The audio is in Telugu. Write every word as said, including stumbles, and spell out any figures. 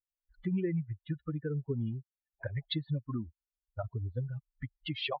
ఫిట్టింగ్ లేని విద్యుత్ పరికరం కొని కనెక్ట్ చేసినప్పుడు నాకు నిజంగా పిచ్చి షాక్